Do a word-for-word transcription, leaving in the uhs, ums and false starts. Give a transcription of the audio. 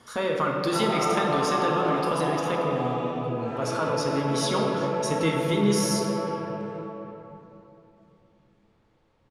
très, enfin, le deuxième extrait de cet album et le troisième extrait qu'on qu'on passera dans cette émission, c'était Venice